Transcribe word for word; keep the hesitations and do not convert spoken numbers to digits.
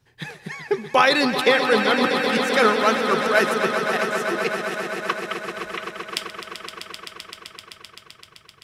Biden can't remember if he's going to run for president next week.